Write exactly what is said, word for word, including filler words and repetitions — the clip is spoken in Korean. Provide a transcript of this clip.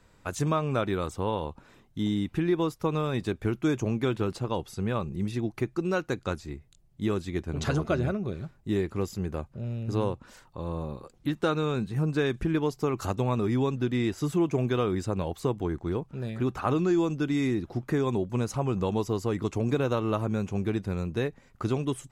마지막 날이라서 이 필리버스터는 이제 별도의 종결 절차가 없으면 임시국회 끝날 때까지 이어지게 되는 거예요. 자정까지 하는 거예요? 예, 그렇습니다. 음. 그래서 어, 일단은 현재 필리버스터를 가동한 의원들이 스스로 종결할 의사는 없어 보이고요. 네. 그리고 다른 의원들이 국회의원 오분의 삼을 넘어서서 이거 종결해달라 하면 종결이 되는데 그 정도 수,